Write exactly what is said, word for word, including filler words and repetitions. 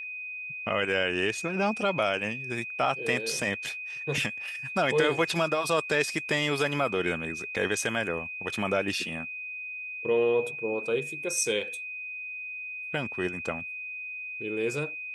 Olha aí, esse vai dar um trabalho, hein? Tem que estar atento É, sempre. Não, então eu vou pois, te mandar os hotéis que tem os animadores, amigos. Que aí vai ser melhor. Eu vou te mandar a listinha. pronto, pronto. Aí fica certo. Tranquilo, então. Beleza?